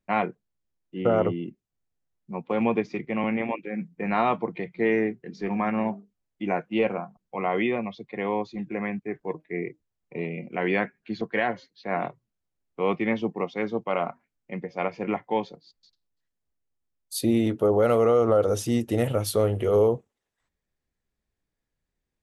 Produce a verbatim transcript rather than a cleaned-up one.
Claro, Y no podemos decir que no venimos de, de nada porque es que el ser humano y la tierra o la vida no se creó simplemente porque eh, la vida quiso crearse. O sea, todo tiene su proceso para empezar a hacer las cosas. sí, pues bueno, bro, la verdad sí tienes razón. Yo